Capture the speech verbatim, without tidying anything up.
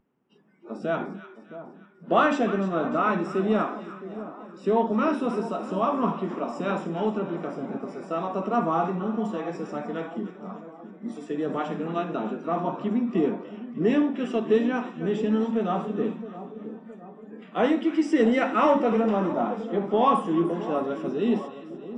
Tá certo? Baixa a granularidade seria... Se eu começo a acessar... Se eu abro um arquivo para acesso, uma outra aplicação tenta acessar, ela está travada e não consegue acessar aquele arquivo. Tá? Isso seria baixa granularidade. Eu travo o arquivo inteiro. Mesmo que eu só esteja mexendo num pedaço dele. Aí o que, que seria alta granularidade? Eu posso, e o banco de dados vai fazer isso,